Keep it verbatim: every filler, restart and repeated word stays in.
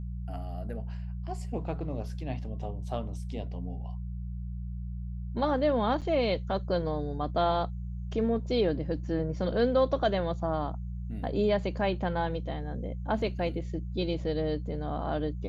ああ、でも、汗をかくのが好きな人も多分サウナ好きやと思うわ。まあでも汗かくのもまた気持ちいいよね、普通に。その運動とかでもさ、あ、うん。いい汗かいたな、みたいなんで、汗かいてすっきりするっていうのはあるけ